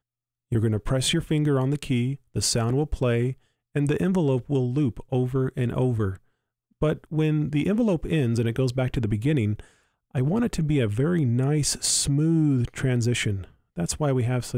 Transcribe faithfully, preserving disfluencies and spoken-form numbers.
You're going to press your finger on the key, the sound will play, and the envelope will loop over and over. But when the envelope ends and it goes back to the beginning, I want it to be a very nice, smooth transition. That's why we have such